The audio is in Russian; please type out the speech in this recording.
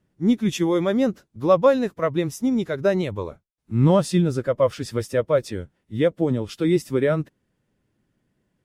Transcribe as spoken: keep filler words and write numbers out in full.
Ни ключевой момент, глобальных проблем с ним никогда не было. Но, сильно закопавшись в остеопатию, я понял, что есть вариант.